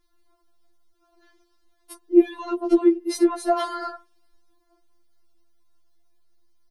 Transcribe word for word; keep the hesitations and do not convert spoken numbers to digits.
いうようなことを言ってしてました。